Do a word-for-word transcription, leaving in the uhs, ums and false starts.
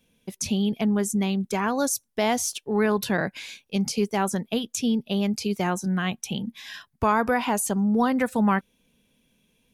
fifteen and was named Dallas Best Realtor in two thousand eighteen and two thousand nineteen. Barbara has some wonderful marketing